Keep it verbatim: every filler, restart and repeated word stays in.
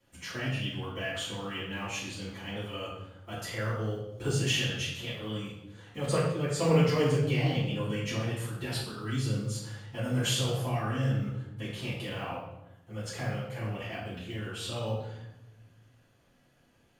tragedy to her backstory, and now she's in kind of a a terrible position, and she can't really, you know, it's like like someone who joins a gang, you know, they join it for desperate reasons, and then they're so far in, they can't get out, and that's kinda kinda what happened here. So